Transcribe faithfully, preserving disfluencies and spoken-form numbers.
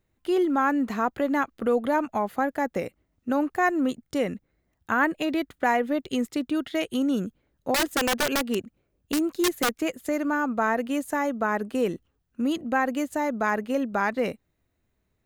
ᱩᱠᱤᱞ ᱢᱟᱹᱱ ᱫᱷᱟᱯ ᱨᱮᱱᱟᱜ ᱯᱨᱳᱜᱨᱟᱢ ᱚᱯᱷᱟᱨ ᱠᱟᱛᱮ ᱱᱚᱝᱠᱟᱱ ᱢᱤᱫᱴᱟᱝ ᱟᱱᱮᱰᱮᱰᱼᱯᱨᱟᱭᱣᱮᱴ ᱤᱱᱥᱴᱤᱴᱤᱭᱩᱴ ᱨᱮ ᱤᱧᱤᱧ ᱚᱞ ᱥᱮᱞᱮᱫᱚᱜ ᱞᱟᱹᱜᱤᱫ, ᱤᱧ ᱠᱤ ᱥᱮᱪᱮᱫ ᱥᱮᱨᱢᱟ ᱵᱟᱨᱜᱮᱥᱟᱭ ᱵᱟᱨᱜᱮᱞ ᱢᱤᱛ ᱵᱟᱨᱜᱮᱥᱟᱭ ᱵᱟᱨᱜᱮᱞ ᱵᱟᱨ ᱨᱮ